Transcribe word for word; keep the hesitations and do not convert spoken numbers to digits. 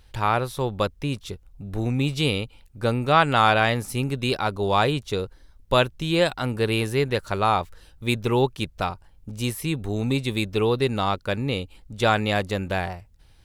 ठारां सौ बत्ती च, भूमिजें गंगा नारायण सिंह दी अगुआई च परतियै अंग्रेजें दे खलाफ विद्रोह कीता, जिसी भूमिज विद्रोह दे नांऽ कन्नै जानेआ जंदा ऐ।